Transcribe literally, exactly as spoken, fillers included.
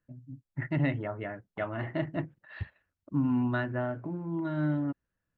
Hiểu hiểu hiểu mà. Ừm, mà giờ cũng